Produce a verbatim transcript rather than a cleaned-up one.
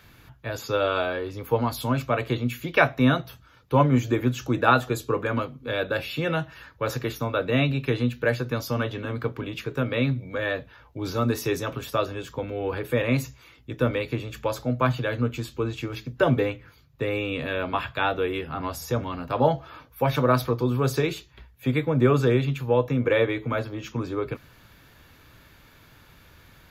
essas informações para que a gente fique atento, tome os devidos cuidados com esse problema é, da China, com essa questão da dengue, que a gente preste atenção na dinâmica política também, é, usando esse exemplo dos Estados Unidos como referência, e também que a gente possa compartilhar as notícias positivas que também têm é, marcado aí a nossa semana, tá bom? Forte abraço para todos vocês, fiquem com Deus aí, a gente volta em breve aí com mais um vídeo exclusivo aqui no